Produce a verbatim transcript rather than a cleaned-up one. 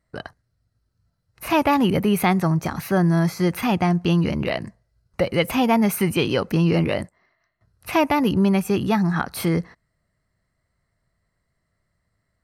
了。菜单里的第三种角色呢，是菜单边缘人。对，在菜单的世界也有边缘人。菜单里面那些一样很好吃，